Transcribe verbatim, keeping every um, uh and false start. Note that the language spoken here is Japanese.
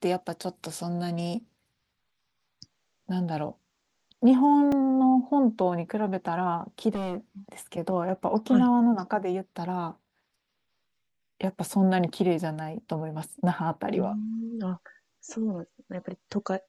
ってやっぱちょっとそんなになんだろう日本の本島に比べたら綺麗ですけどやっぱ沖はい。縄の中で言ったらやっぱそんなに綺麗じゃないと思います那覇あたうーりは。ん、あ、そうなんですね。やっぱり都会、